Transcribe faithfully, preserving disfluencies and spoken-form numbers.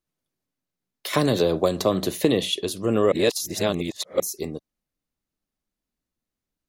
Canada went on to finish as runner-up in the